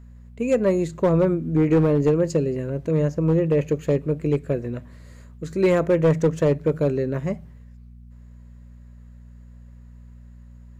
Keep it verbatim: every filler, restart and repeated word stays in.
ठीक है ना। इसको हमें वीडियो मैनेजर में चले जाना, तो यहाँ से मुझे डेस्कटॉप साइट में क्लिक कर देना। उसके लिए यहाँ पर डेस्कटॉप साइट पर कर लेना है।